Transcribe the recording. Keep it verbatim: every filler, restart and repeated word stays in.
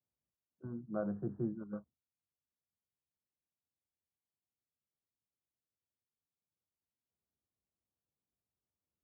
Mm, vale, sí, sí, total.